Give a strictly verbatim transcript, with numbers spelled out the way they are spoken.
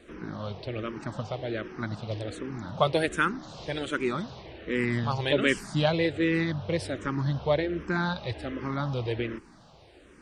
No, esto no da mucha fuerza para ya planificando la segunda. ¿Cuántos están? Tenemos aquí hoy. Eh, Más o menos. Comerciales de empresas estamos en cuarenta, estamos hablando de veinte